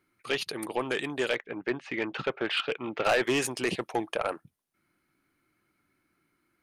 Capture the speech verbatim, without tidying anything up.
spricht im Grunde indirekt in winzigen Trippelschritten drei wesentliche Punkte an.